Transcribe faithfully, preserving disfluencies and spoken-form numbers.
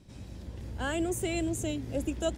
Ay, no sé, no sé. Es TikTok.